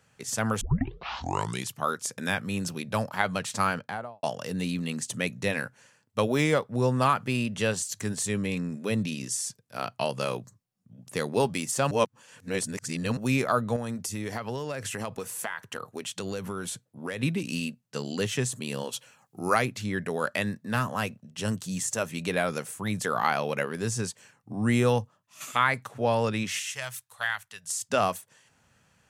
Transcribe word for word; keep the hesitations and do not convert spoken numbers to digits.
summer from these parts, and that means we don't have much time at all in the evenings to make dinner. But we will not be just consuming Wendy's, uh, although there will be some. We are going to have a little extra help with Factor, which delivers ready-to-eat, delicious meals right to your door, and not like junky stuff you get out of the freezer aisle, whatever. This is real, high-quality, chef-crafted stuff